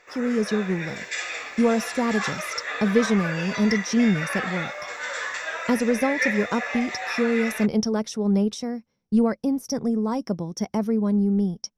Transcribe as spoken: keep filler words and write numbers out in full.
Mercury is your ruler. You are a strategist, a visionary, and a genius at work. As a result of your upbeat, curious, and intellectual nature, you are instantly likable to everyone you meet.